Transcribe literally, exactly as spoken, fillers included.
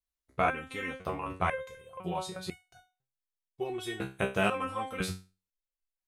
Päädyin kirjoittamaan päiväkirjaa vuosia sitten. Huomasin, että elämän hankalista